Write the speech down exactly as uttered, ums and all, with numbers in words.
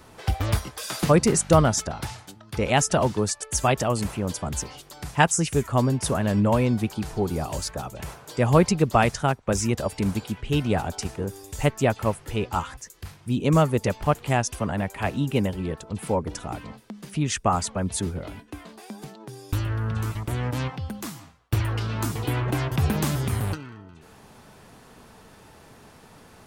Heute ist Donnerstag, der erster August zweitausendvierundzwanzig. Herzlich willkommen zu einer neuen Wikipedia-Ausgabe. Der heutige Beitrag basiert auf dem Wikipedia-Artikel Petjakov P acht. Wie immer wird der Podcast von einer K I generiert und vorgetragen. Viel Spaß beim Zuhören.